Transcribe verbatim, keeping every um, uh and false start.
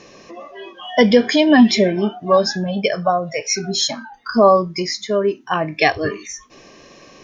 A documentary was made about the exhibition, called "The Story Art Galleries".